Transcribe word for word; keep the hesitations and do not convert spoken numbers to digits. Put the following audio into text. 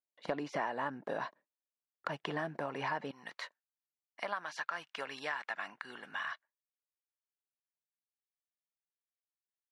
ja lisää lämpöä. Kaikki lämpö oli hävinnyt. Elämässä kaikki oli jäätävän kylmää.